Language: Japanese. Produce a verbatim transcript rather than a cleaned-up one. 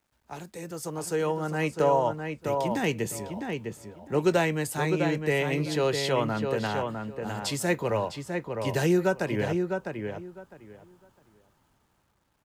ある程度その素養がないとできないですよ。六代目三遊亭圓生師匠なんてな、小さい頃義太夫語りをやった。